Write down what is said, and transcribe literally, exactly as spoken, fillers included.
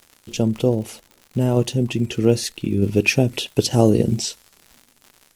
jumped off, now attempting to rescue the trapped battalions.